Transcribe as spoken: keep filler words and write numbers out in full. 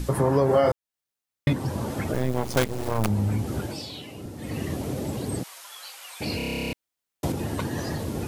For a little while. It ain't gonna take them long.